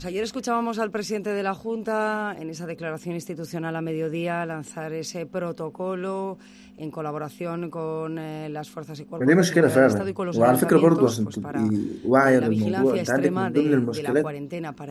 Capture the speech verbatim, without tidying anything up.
Ayer escuchábamos al presidente de la Junta, en esa declaración institucional a mediodía, lanzar ese protocolo en colaboración con eh, las fuerzas y cuerpos del Estado y con los ayuntamientos pues, para la vigilancia extrema de, de la cuarentena. Para